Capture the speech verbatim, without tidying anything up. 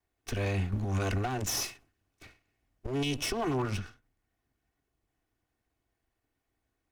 între guvernanți, niciunul